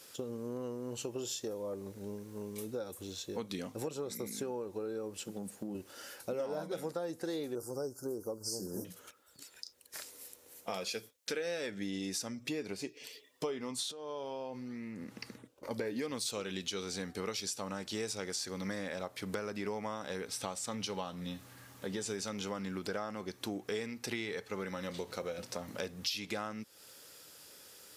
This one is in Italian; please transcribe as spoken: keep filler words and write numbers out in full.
Non so cosa sia, guarda, non ho idea cosa sia. Oddio. Forse la stazione, quella lì mi sono confuso. Allora, no, la, la Fontana di Trevi, la Fontana di Trevi, quando sì. sono confuso. Ah, c'è Trevi, San Pietro, sì. Poi non so, mh, vabbè, io non so religioso esempio, però ci sta una chiesa che secondo me è la più bella di Roma, e sta a San Giovanni. La chiesa di San Giovanni Luterano, che tu entri e proprio rimani a bocca aperta, è gigante.